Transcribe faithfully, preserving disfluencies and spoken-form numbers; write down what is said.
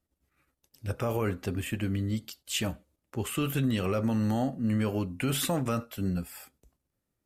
La parole est à Monsieur Dominique Tian, pour soutenir l'amendement numéro deux cent vingt-neuf.